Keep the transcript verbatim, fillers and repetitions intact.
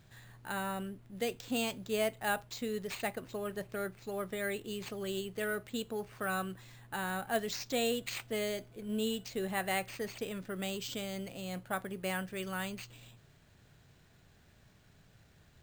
um, that can't get up to the second floor, the third floor very easily. There are people from uh, other states that need to have access to information and property boundary lines.